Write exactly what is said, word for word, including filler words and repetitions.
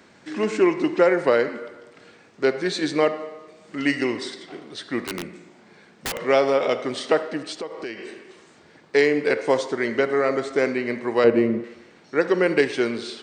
It's crucial to clarify that this is not legal scrutiny, but rather a constructive stocktake aimed at fostering better understanding and providing recommendations